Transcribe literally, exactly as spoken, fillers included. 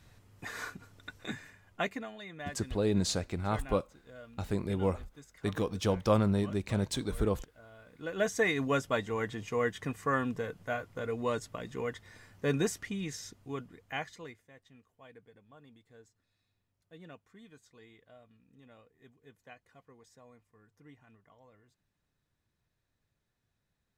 I can only imagine to play in the second half, but um, I think they were they'd got the job done, and they, they kind of took the foot off. Uh, let's say it was by George, and George confirmed that, that, that it was by George. Then this piece would actually fetch in quite a bit of money because, uh, you know, previously, um, you know, if, if that cover was selling for three hundred dollars,